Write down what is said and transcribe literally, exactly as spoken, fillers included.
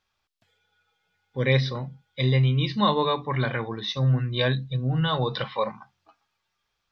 Por eso, el leninismo aboga por la revolución mundial en una u otra forma.